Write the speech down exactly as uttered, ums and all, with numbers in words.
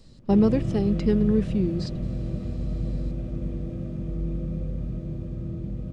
My mother thanked him and refused.